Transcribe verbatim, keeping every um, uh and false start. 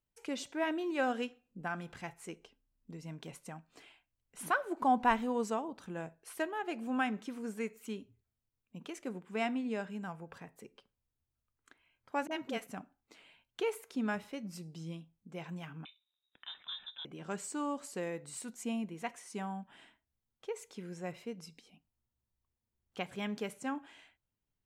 que je peux améliorer dans mes pratiques? Deuxième question. Sans vous comparer aux autres, là, seulement avec vous-même, qui vous étiez. Mais qu'est-ce que vous pouvez améliorer dans vos pratiques? Troisième question. Qu'est-ce qui m'a fait du bien dernièrement? Des ressources, du soutien, des actions. Qu'est-ce qui vous a fait du bien? Quatrième question.